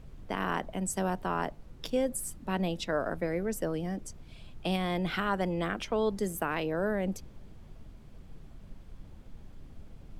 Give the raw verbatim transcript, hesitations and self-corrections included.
that. And so I thought kids by nature are very resilient and have a natural desire and